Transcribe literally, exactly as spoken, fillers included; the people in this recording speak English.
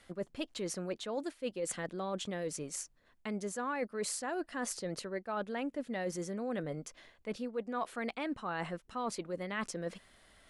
with pictures in which all the figures had large noses, and Desire grew so accustomed to regard length of nose as an ornament that he would not for an empire have parted with an atom of